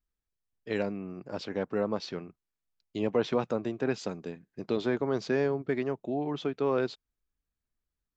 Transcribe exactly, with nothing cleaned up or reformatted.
eran acerca de programación y me pareció bastante interesante. Entonces comencé un pequeño curso y todo eso.